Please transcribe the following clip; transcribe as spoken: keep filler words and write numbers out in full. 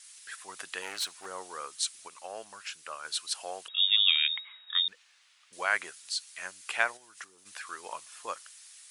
before the days of railroads when all merchandise was hauled in wagons and cattle were driven through on foot.